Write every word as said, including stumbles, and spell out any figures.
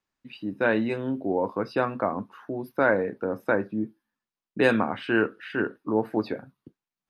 匹在英国和香港出赛的赛驹，练马师是罗富全。